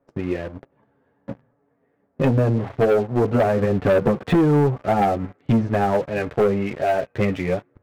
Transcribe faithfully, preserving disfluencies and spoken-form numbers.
the end. And then we'll we'll dive into book two. Um, he's now an employee at Pangea,